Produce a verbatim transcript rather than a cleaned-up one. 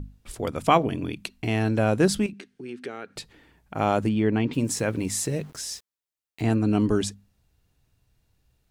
for the following week. And uh, this week we've got uh, the year nineteen seventy-six and the numbers